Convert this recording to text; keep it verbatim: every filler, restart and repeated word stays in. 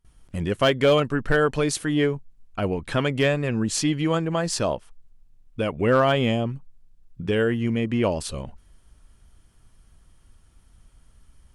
And if I go and prepare a place for you, I will come again and receive you unto myself, that where I am, there you may be also.